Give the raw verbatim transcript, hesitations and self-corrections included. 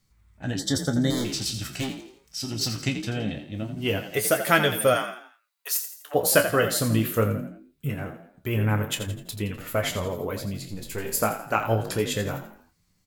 and it's just a need to sort of keep sort of sort of keep doing it, you know. Yeah, it's that kind of uh, it's what separates somebody from, you know, being an amateur to being a professional. A lot of ways in the music industry, it's that that old cliche that